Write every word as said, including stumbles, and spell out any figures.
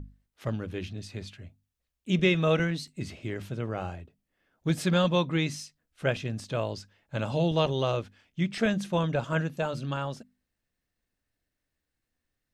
from Revisionist History. eBay Motors is here for the ride. With some elbow grease, fresh installs, and a whole lot of love, you transformed one hundred thousand miles